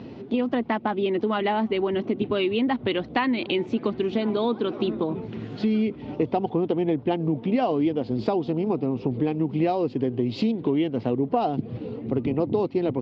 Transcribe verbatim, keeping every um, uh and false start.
¿Qué otra etapa viene? Tú me hablabas de, bueno, este tipo de viviendas, pero están en sí construyendo otro tipo. Sí, estamos con también el plan nucleado de viviendas en Sauce mismo, tenemos un plan nucleado de setenta y cinco viviendas agrupadas, porque no todos tienen la